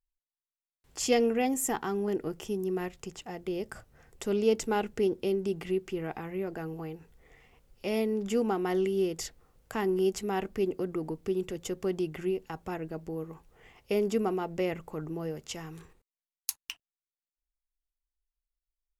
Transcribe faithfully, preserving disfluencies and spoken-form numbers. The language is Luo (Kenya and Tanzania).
Chieng' rieny saa ang'wen okinyi mar tich adek, to liet mar piny en digri piero ariyo gang'wen. En juma maliet ka ng'ich mar piny oduogo piny to chopo digri apar gaboro. En juma maber kod moyo cham.